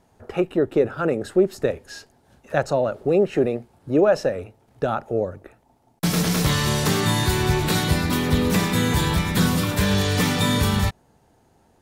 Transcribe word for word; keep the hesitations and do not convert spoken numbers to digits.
Take Your Kid Hunting Sweepstakes. That's all at wing shooting U S A dot org.